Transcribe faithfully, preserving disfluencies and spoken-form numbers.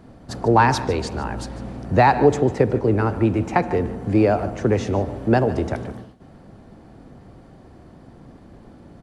Glass-based knives, that which will typically not be detected via a traditional metal detector.